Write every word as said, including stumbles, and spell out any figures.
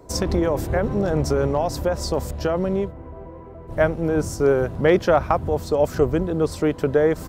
City of Emden in the northwest of Germany. Emden is the major hub of the offshore wind industry today.